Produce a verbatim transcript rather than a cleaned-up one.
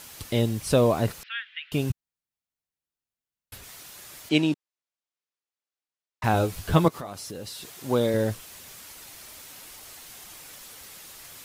And so I started thinking, any have come across this where